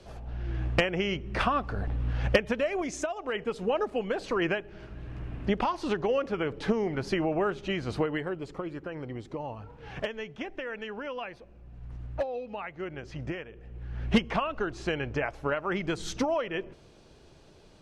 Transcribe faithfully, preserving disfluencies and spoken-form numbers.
And He conquered. And today we celebrate this wonderful mystery that the apostles are going to the tomb to see, well, where's Jesus? Wait, we heard this crazy thing that He was gone. And they get there and they realize, oh my goodness, He did it. He conquered sin and death forever. He destroyed it.